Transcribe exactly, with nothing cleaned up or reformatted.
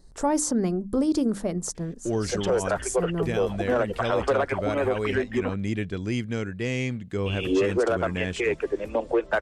Try something, bleeding, for instance. Orgeron down there, and Kelly talked about how he, you know, needed to leave Notre Dame to go have a chance to win a national.